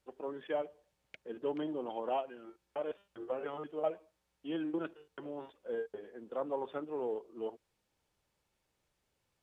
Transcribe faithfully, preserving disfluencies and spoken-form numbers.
provincial, el domingo en los horarios, en horarios habituales, y el lunes estamos eh, entrando a los centros los, los